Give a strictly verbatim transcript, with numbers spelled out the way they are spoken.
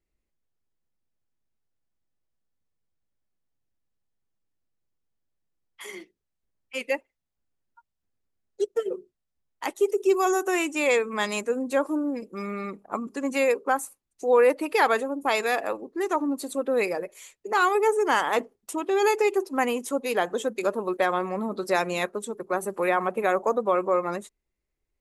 এটা কিন্তু আহ, কিন্তু কি বলতো, এই যে মানে তুমি যখন উম আম- তুমি যে ক্লাস ফোরে থেকে আবার যখন ফাইভে উঠলে তখন হচ্ছে ছোট হয়ে গেলে, কিন্তু আমার কাছে না আহ, ছোটবেলায় তো এটা মানে ছোটই লাগতো। সত্যি কথা বলতে আমার মনে হতো যে আমি এত ছোট ক্লাসে পড়ি, আমার থেকে আরো কত বড় বড় মানুষ